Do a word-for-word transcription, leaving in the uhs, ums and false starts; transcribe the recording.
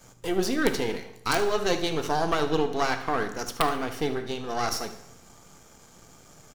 It was irritating. I love that game with all my little black heart. That's probably my favorite game in the last, like,